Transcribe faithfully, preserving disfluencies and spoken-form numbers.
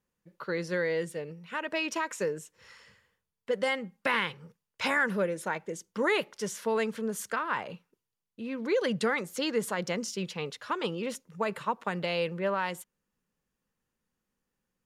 cruiser is and how to pay your taxes. But then, bang, parenthood is like this brick just falling from the sky. You really don't see this identity change coming. You just wake up one day and realize